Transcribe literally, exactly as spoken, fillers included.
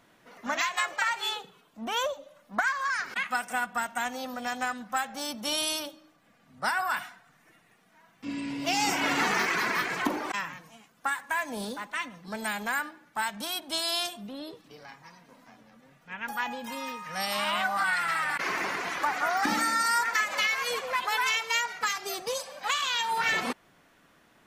menanam padi di bawah. Apakah petani menanam padi di bawah? Eh. Nah, Pak Tani, Pak Tani menanam padi di di, di lahan bukan. Menanam padi di lewat. Oh, Pak Tani menanam padi di lewat.